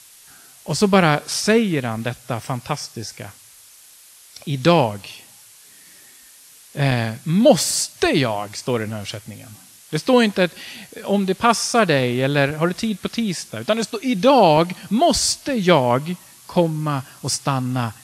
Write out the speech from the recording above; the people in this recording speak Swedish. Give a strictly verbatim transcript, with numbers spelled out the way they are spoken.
Och så bara säger han detta fantastiska. Idag eh, måste jag, står det i den här översättningen. Det står inte att om det passar dig eller har du tid på tisdag. Utan det står idag måste jag komma och stanna